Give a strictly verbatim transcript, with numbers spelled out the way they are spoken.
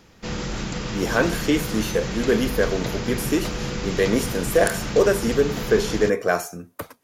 Die handschriftliche Überlieferung gruppiert sich in den nächsten sechs oder sieben verschiedene Klassen.